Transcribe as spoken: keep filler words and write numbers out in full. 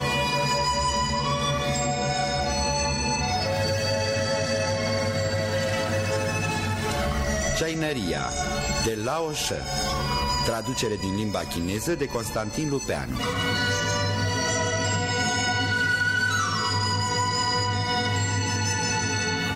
Chaineria de Lao She. Traducere din limba chineză de Constantin Lupeanu.